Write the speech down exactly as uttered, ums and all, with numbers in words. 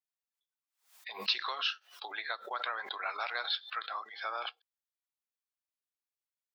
En Chicos publica cuatro aventuras largas protagonizadas